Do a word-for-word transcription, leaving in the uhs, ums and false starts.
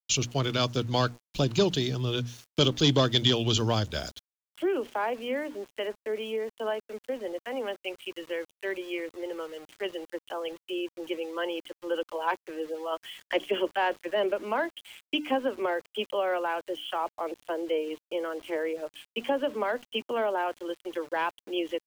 has pointed out that Mark pled guilty and the, that a plea bargain deal was arrived at. True, five years instead of thirty years to life in prison. If anyone thinks he deserves thirty years minimum in prison for selling seeds and giving money to political activism, well, I feel bad for them. But Mark, because of Mark, people are allowed to shop on Sundays in Ontario. Because of Mark, people are allowed to listen to rap music